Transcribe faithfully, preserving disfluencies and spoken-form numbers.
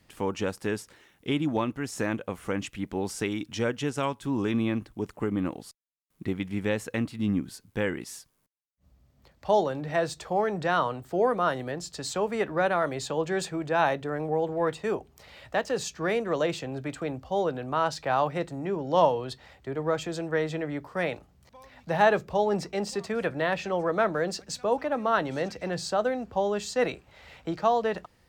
for justice, eighty-one percent of French people say judges are too lenient with criminals. David Vives, N T D News, Paris. Poland has torn down four monuments to Soviet Red Army soldiers who died during World War Two. That's as strained relations between Poland and Moscow hit new lows due to Russia's invasion of Ukraine. The head of Poland's Institute of National Remembrance spoke at a monument in a southern Polish city. He called it